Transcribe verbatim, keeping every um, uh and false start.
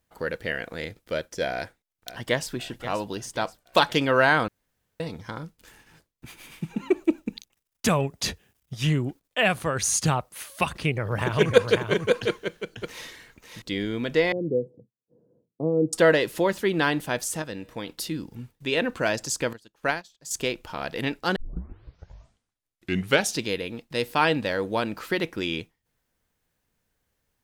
awkward, apparently, but uh, I guess we should guess probably we stop fucking around. Thing, huh? Don't you ever stop fucking around. around. Do my damnedest. On Stardate four three nine five seven point two, the Enterprise discovers a crashed escape pod in an un... Investigating, they find there one critically